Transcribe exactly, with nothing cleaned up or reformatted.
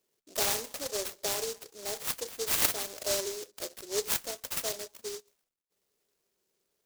Danko was buried next to his son Eli at Woodstock Cemetery.